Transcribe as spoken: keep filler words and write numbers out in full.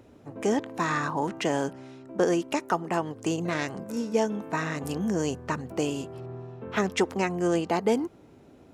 kết và hỗ trợ bởi các cộng đồng tị nạn, di dân và những người tầm tị. Hàng chục ngàn người đã đến